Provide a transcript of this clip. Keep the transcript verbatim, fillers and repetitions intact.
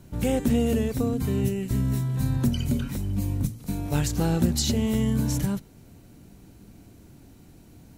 Wody, warstwa wytrzęsta.